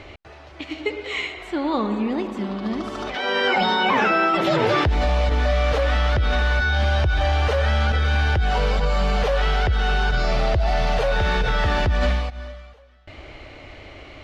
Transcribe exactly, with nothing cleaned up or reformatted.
So, you really do this?